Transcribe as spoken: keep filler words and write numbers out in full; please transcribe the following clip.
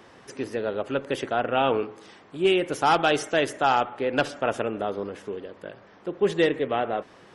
किस जगह गफलत का शिकार रहा हूं, ये एहतसाब आहिस्ता आहिस्ता आपके नफ्स पर असरअंदाज होना शुरू हो जाता है। तो कुछ देर के बाद आप